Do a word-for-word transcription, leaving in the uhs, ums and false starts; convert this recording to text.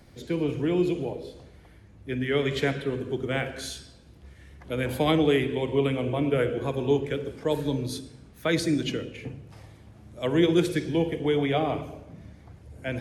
Still as real as it was in the early chapter of the book of Acts. And then finally, Lord willing, on Monday, we'll have a look at the problems facing the church. A realistic look at where we are